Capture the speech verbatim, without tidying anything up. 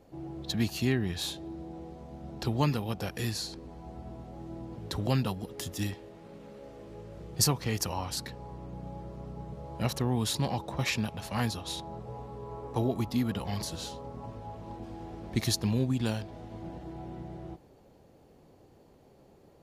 to be curious, to wonder what that is, to wonder what to do. It's okay to ask. After all, it's not our question that defines us, but what we do with the answers. Because the more we learn,